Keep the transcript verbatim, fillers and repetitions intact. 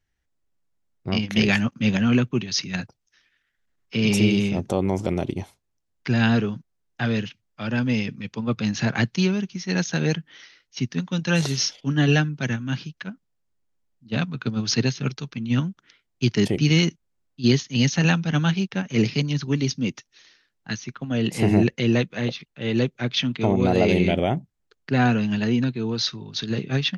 Eh, Ok. me ganó, me ganó la curiosidad. Sí, a Eh, todos nos ganaría. claro, a ver, ahora me, me pongo a pensar. A ti, a ver, quisiera saber si tú encontrases una lámpara mágica, ¿ya? Porque me gustaría saber tu opinión, y te Sí. pide, y es en esa lámpara mágica, el genio es Will Smith, así como el, el, el live, action, el live action que Como en hubo Aladdin, de, ¿verdad? claro, en Aladino que hubo su, su live action,